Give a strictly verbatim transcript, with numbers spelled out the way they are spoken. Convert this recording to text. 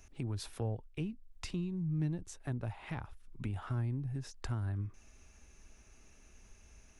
He was full eighteen minutes and a half behind his time.